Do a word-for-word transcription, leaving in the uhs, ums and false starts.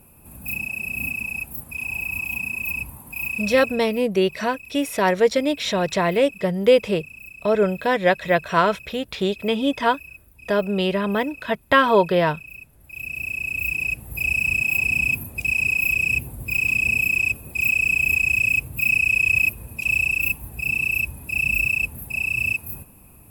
जब मैंने देखा कि सार्वजनिक शौचालय गंदे थे और उनका रखरखाव भी ठीक नहीं था, तब मेरा मन खट्टा हो गया।